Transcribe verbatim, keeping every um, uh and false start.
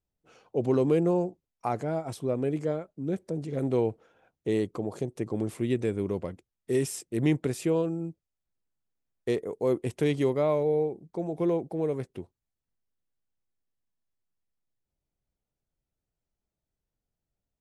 O por lo menos acá a Sudamérica no están llegando eh, como gente, como influyentes de Europa. Es, es mi impresión, eh, o estoy equivocado. ¿Cómo, cómo lo, cómo lo ves tú?